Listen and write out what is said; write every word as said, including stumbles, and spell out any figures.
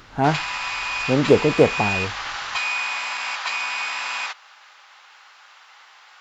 ฮะเงินเก็บก็เก็บไป